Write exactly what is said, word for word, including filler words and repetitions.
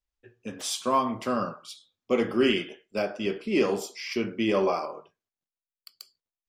in strong terms, but agreed that the appeals should be allowed.